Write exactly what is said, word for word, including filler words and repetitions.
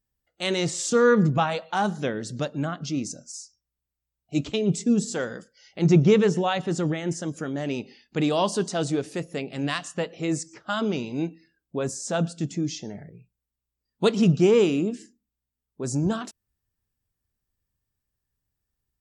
and is served by others, but not Jesus. He came to serve and to give his life as a ransom for many. But he also tells you a fifth thing, and that's that his coming was substitutionary. What he gave was not